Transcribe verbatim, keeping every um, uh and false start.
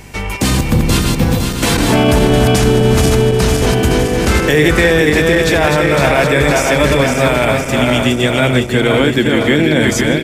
Эгете детече ахын радионун сценада телевидениянан көрөбөйдү бүгүн